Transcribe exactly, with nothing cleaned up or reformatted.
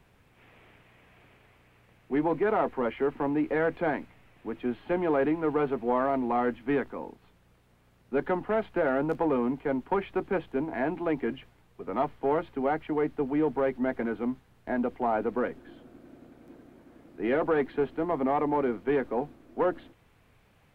We will get our pressure from the air tank, which is simulating the reservoir on large vehicles. The compressed air in the balloon can push the piston and linkage with enough force to actuate the wheel brake mechanism and apply the brakes. The air brake system of an automotive vehicle works